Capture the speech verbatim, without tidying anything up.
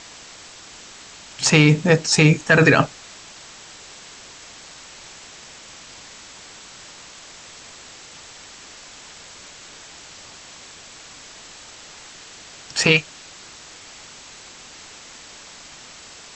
Sí, eh, sí, está retirado. Sí,